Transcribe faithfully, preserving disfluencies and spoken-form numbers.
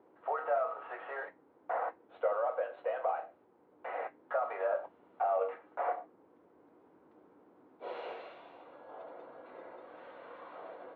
four thousand six here. Starter up and stand by. Copy that. Out.